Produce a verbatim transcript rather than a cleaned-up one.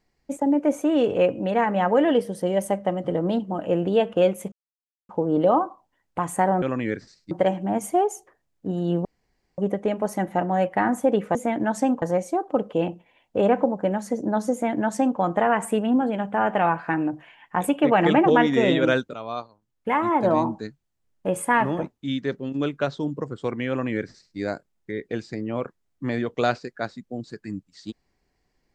Precisamente sí, eh, mira, a mi abuelo le sucedió exactamente lo mismo. El día que él se jubiló, pasaron a la universidad. tres meses y un poquito tiempo se enfermó de cáncer y fue, se- no se enconoció porque era como que no se, no se, se- no se encontraba a sí mismo si no estaba trabajando. Así que Es bueno, que el menos mal hobby de ellos era que, el trabajo, claro, tristemente, ¿no? exacto. Y te pongo el caso de un profesor mío de la universidad, que el señor me dio clase casi con setenta y cinco.